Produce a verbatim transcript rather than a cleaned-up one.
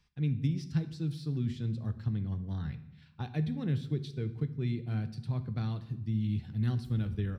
I mean, these types of solutions are coming online. I, I do want to switch, though, quickly uh, to talk about the announcement of their